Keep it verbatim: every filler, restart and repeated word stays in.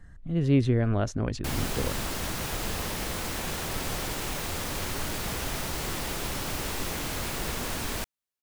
It is easier and less noisy than the door.